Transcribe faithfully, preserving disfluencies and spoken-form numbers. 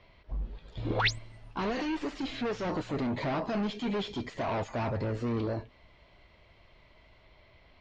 Allerdings ist die Fürsorge für den Körper nicht die wichtigste Aufgabe der Seele.